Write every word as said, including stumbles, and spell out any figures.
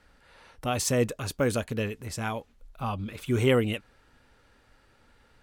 that I said, I suppose I could edit this out um, if you're hearing it.